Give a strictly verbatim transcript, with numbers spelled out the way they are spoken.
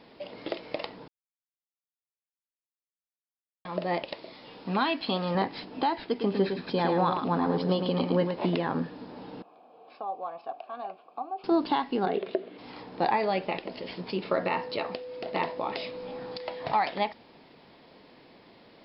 But in my opinion, that's that's the consistency I want when I was making it with the um, salt water stuff. Kind of almost a little taffy-like, but I like that consistency for a bath gel, bath wash. All right, next.